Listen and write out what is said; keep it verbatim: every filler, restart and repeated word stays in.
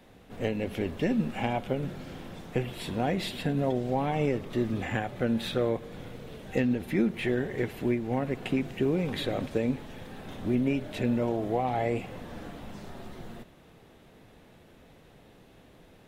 And if it didn't happen, it's nice to know why it didn't happen, so in the future, if we want to keep doing something, we need to know why